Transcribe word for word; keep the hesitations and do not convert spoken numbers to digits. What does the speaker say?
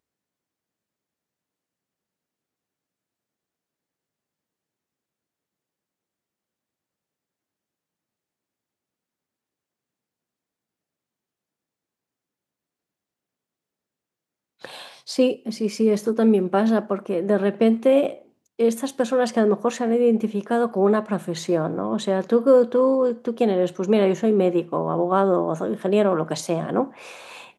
Sí, sí, sí, esto también pasa, porque de repente estas personas que a lo mejor se han identificado con una profesión, ¿no? O sea, ¿tú tú tú tú quién eres? Pues mira, yo soy médico, o abogado, o soy ingeniero, o lo que sea, ¿no?